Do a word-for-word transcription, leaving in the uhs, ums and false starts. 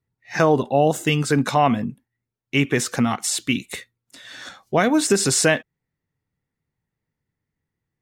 held all things in common, Apis cannot speak. Why was this ascent?